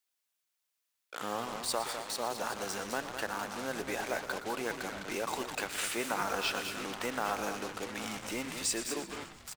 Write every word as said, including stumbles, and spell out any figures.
اه صح صح، ده احنا زمان كان عندنا اللي بيحلق كابوريا كان بياخد كفين على شلوتين على لوكميتين في صدره.